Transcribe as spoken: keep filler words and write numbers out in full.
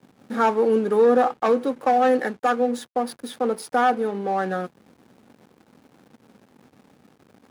hawwe ûnder oare autokaaien en tagûngspaskes fan it stadion meinaam.